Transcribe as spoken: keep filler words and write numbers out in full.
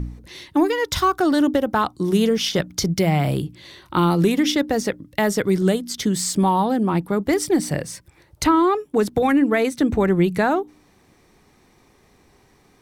And we're going to talk a little bit about leadership today, uh, leadership as it, as it relates to small and micro businesses. Tom was born and raised in Puerto Rico.